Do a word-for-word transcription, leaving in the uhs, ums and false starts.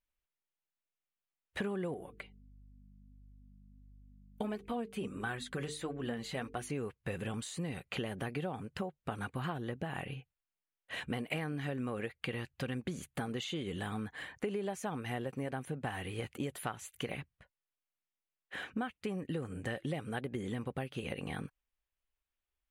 Prolog. Om ett par timmar skulle solen kämpa sig upp över de snöklädda grantopparna på Halleberg. Men än höll mörkret och den bitande kylan det lilla samhället nedanför berget i ett fast grepp. Martin Lunde lämnade bilen på parkeringen.